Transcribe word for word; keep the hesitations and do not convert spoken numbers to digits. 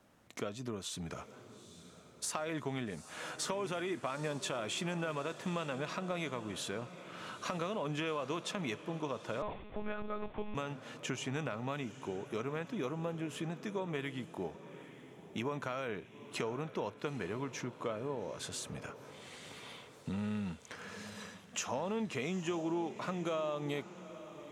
까지 들었습니다. 사일공일 님, 서울살이 반년차 쉬는 날마다 틈만 나면 한강에 가고 있어요. 한강은 언제 와도 참 예쁜 것 같아요. 봄의 한강은 봄만 줄 수 있는 낭만이 있고 여름에는 또 여름만 줄 수 있는 뜨거운 매력이 있고 이번 가을, 겨울은 또 어떤 매력을 줄까요? 하셨습니다. 음, 저는 개인적으로 한강에